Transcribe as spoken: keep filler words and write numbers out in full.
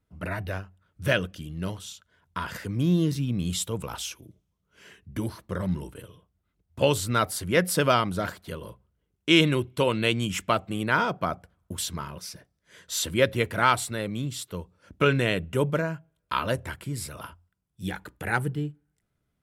brada, velký nos a chmýří místo vlasů. Duch promluvil. Poznat svět se vám zachtělo. Inu, to není špatný nápad, usmál se. Svět je krásné místo, plné dobra, ale taky zla. Jak pravdy,